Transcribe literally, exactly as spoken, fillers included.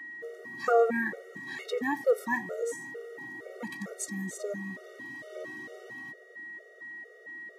However, I do not feel flightless. I cannot stand still.